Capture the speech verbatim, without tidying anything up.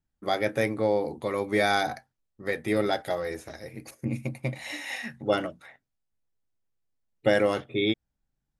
Va que tengo Colombia metido en la cabeza. eh. Bueno, pero aquí.